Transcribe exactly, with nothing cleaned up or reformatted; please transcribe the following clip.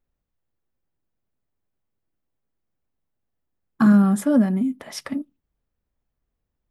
ああ、そうだね。確かに。